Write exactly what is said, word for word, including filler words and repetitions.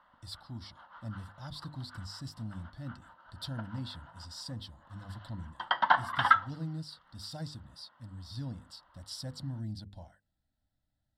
is crucial, and with obstacles consistently impending, determination is essential in overcoming them. It's this willingness, decisiveness, and resilience that sets Marines apart.